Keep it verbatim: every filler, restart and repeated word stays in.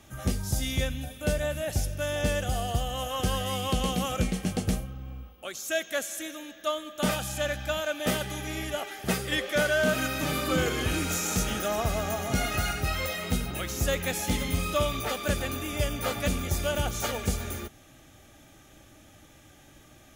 siempre de esperar. Hoy sé que he sido un tonto al acercarme a tu vida y querer tu felicidad. Hoy sé que he sido un tonto pretendiendo que en mis brazos